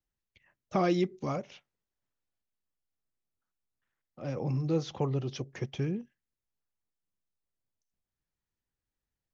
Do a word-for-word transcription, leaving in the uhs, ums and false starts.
Tayyip var. E, onun da skorları çok kötü.